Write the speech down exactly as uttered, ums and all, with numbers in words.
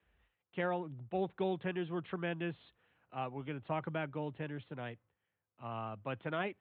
Carol, both goaltenders were tremendous. Uh, we're going to talk about goaltenders tonight. Uh, but tonight,